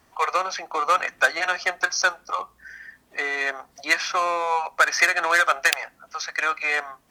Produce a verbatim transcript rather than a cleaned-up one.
cordón o sin cordón, está lleno de gente el centro, eh, y eso pareciera que no hubiera pandemia. Entonces creo que